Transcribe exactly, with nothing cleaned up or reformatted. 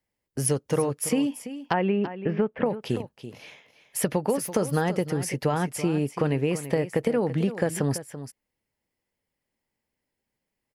Z otroci ali z otroki? Se pogosto znajdete v situaciji, ko ne veste, katera oblika samostojnosti